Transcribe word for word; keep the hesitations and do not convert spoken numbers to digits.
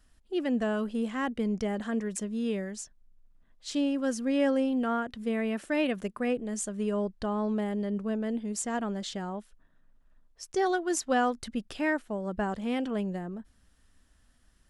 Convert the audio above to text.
even though he had been dead hundreds of years. She was really not very afraid of the greatness of the old doll men and women who sat on the shelf. Still, it was well to be careful about handling them.